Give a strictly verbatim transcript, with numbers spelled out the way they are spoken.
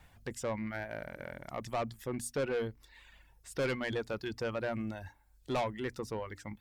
liksom, eh, att vi hade fått större, större möjlighet att utöva den eh, lagligt och så liksom.